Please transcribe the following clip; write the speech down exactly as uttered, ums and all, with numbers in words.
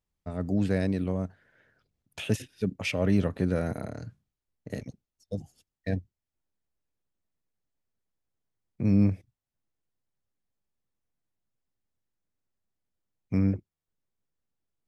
عجوزة يعني، اللي هو تحس بقشعريرة كده يعني. يعني- مم. مم.